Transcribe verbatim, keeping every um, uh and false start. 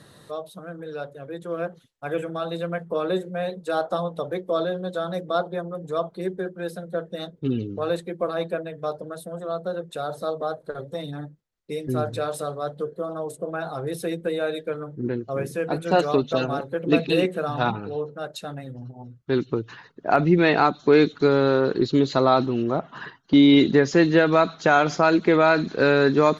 तो आप समय मिल जाते हैं। अभी जो है अगर जो मान लीजिए मैं कॉलेज में जाता हूँ, तब भी कॉलेज में जाने के बाद भी हम लोग जॉब की ही प्रिपरेशन करते हैं। हम्म। कॉलेज की पढ़ाई करने के बाद तो मैं सोच रहा था जब चार साल बाद करते हैं, तीन साल हम्म। चार साल बाद, तो क्यों ना उसको मैं अभी से ही तैयारी कर लूँ। अब बिल्कुल ऐसे भी जो अच्छा जॉब सोचा का है। मार्केट में लेकिन देख रहा हूँ हाँ, वो उतना अच्छा नहीं है। बिल्कुल। अभी मैं आपको एक अ, इसमें सलाह दूंगा कि जैसे जब आप चार साल के बाद जॉब